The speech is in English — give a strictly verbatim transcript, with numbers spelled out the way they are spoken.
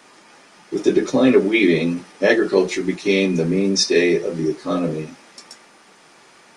With the decline of weaving, agriculture became the mainstay of the economy.